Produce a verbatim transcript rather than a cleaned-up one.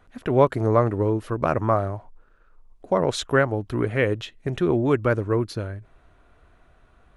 After walking along the road for about a mile, Quarles scrambled through a hedge into a wood by the roadside.